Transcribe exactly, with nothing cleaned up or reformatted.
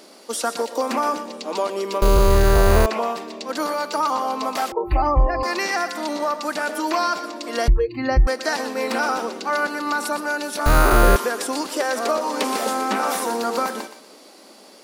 Osako koma, amoni mama, oduro mama koko. Lakini aku put that to work. He like me, he like me, tell me now. Running my son, running son. Who cares? Go with me. Nobody.